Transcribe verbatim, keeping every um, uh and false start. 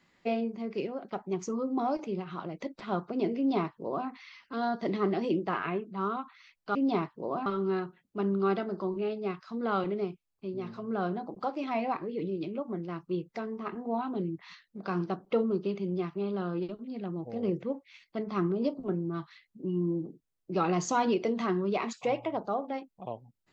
Trend theo kiểu cập nhật xu hướng mới thì là họ lại thích hợp với những cái nhạc của ờ, thịnh hành ở hiện tại đó. Có cái nhạc của còn à, mình ngoài ra mình còn nghe nhạc không lời nữa nè. Thì nhạc không lời nó cũng có cái hay đó bạn, ví dụ như những lúc mình làm việc căng thẳng quá, mình cần tập trung này kia, thì nhạc nghe lời giống như là một cái Ồ, liều thuốc tinh thần, nó giúp mình mà ừm, gọi là xoa dịu tinh thần và giảm ồ, stress rất là tốt đấy. ồ.